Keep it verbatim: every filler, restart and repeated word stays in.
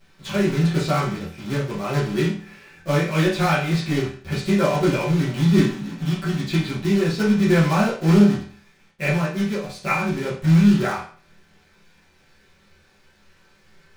Tre mennesker sammen, eller fire, hvor mange du vil, og, og jeg tager en æske pastiller op i lommen med en lille ligegyldig ting som det her, så vil det være meget underligt af mig ikke at starte med at byde jer.